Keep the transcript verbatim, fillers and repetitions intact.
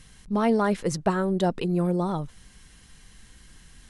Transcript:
My life is bound up in your love.